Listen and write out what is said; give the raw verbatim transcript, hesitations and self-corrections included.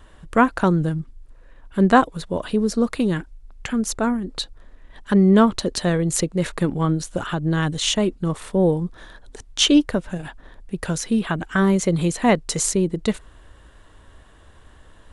brack on them, and that was what he was looking at, transparent, and not at her insignificant ones that had neither shape nor form, at the cheek of her, because he had eyes in his head to see the difference.